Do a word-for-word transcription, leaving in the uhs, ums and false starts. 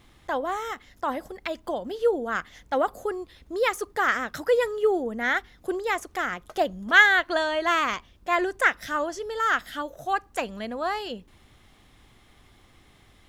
แต่ว่าต่อให้คุณไอโกะไม่อยู่อ่ะแต่ว่าคุณมิยาสุกะเขาก็ยังอยู่นะคุณมิยาสุกะเก่งมากเลยแหละแกรู้จักเขาใช่ไหมล่ะเขาโคตรเจ๋งเลยนะเว้ย